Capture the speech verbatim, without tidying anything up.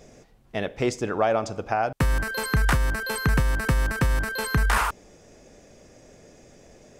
and it pasted it right onto the pad.